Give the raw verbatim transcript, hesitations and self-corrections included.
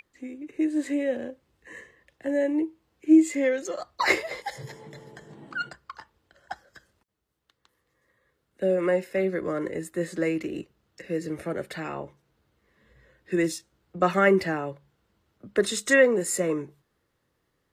He, he's here. And then he's here as well. Though my favourite one is this lady who is in front of Tao, who is behind Tao, but just doing the same.